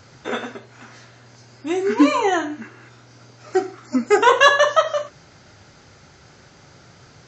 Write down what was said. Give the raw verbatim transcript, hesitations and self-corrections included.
Vem,